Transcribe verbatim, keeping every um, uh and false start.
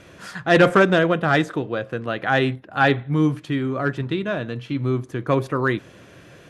I had a friend that I went to high school with, and like I I moved to Argentina, and then she moved to Costa Rica.